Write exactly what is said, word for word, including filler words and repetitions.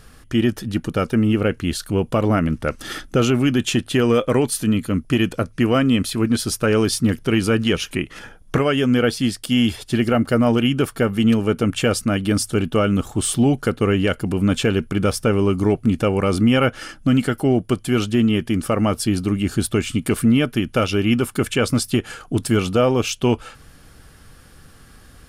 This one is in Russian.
перед депутатами Европейского парламента. Даже выдача тела родственникам перед отпеванием сегодня состоялась с некоторой задержкой. Провоенный российский телеграм-канал «Ридовка» обвинил в этом частное агентство ритуальных услуг, которое якобы вначале предоставило гроб не того размера, но никакого подтверждения этой информации из других источников нет, и та же «Ридовка», в частности, утверждала, что